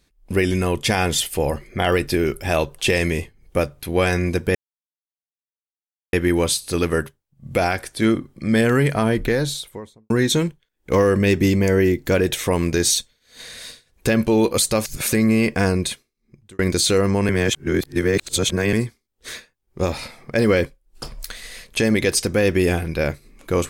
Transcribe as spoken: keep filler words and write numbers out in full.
really no chance for Mary to help Jamie. But when the baby was delivered back to Mary, I guess, for some reason, or maybe Mary got it from this temple stuff thingy, and during the ceremony, well, anyway, Jamie gets the baby and uh, goes